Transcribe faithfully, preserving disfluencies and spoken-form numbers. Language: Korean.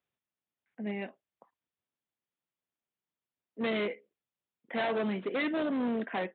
네. 네. 대학원은 이제 일본 갈